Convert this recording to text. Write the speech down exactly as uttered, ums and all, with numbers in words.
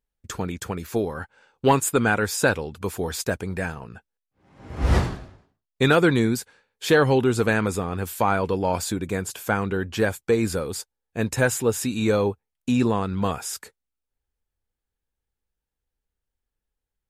twenty twenty-four, wants the matter settled before stepping down. In other news, shareholders of Amazon have filed a lawsuit against founder Jeff Bezos and Tesla C E O Elon Musk.